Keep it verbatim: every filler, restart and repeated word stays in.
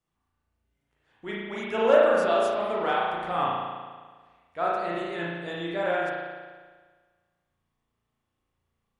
We, we delivers us from the wrath to come. God, and, and, and you got to